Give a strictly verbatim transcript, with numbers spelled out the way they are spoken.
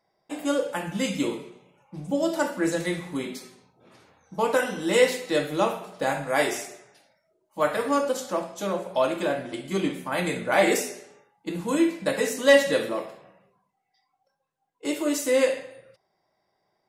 Ligule and ligule both are present in wheat but are less developed than rice. Whatever the structure of auricle and ligule you find in rice, in wheat that is less developed. If we say